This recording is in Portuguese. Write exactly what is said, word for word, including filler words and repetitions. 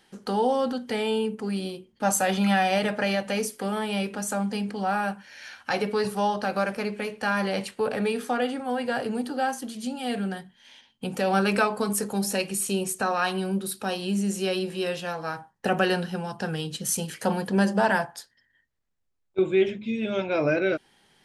todo o tempo e passagem aérea pra ir até a Espanha e passar um tempo lá. Aí depois volta, agora eu quero ir pra Itália. É tipo, é meio fora de mão e, ga- e muito gasto de dinheiro, né? Então é legal quando você consegue se instalar em um dos países e aí viajar lá, trabalhando remotamente, assim, fica muito mais barato. Eu vejo que uma galera